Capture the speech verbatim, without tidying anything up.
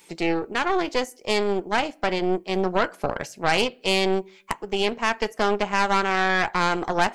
to do, not only just in life, but in, in the workforce, right? In the impact it's going to have on our um, elections.